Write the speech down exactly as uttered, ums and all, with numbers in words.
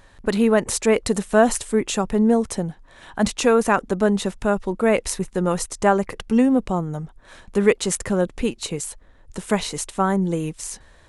but he went straight to the first fruit shop in Milton, and chose out the bunch of purple grapes with the most delicate bloom upon them, the richest coloured peaches, the freshest fine leaves.